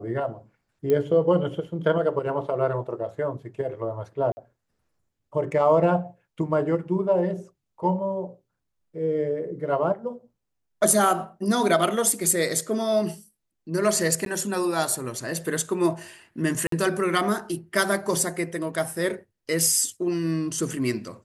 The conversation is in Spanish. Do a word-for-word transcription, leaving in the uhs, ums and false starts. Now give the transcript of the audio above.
digamos. Y eso, bueno, eso es un tema que podríamos hablar en otra ocasión, si quieres, lo de mezclar. Porque ahora tu mayor duda es cómo eh, grabarlo. O sea, no, grabarlo sí que sé, es como, no lo sé, es que no es una duda solo, ¿sabes? Pero es como me enfrento al programa y cada cosa que tengo que hacer es un sufrimiento.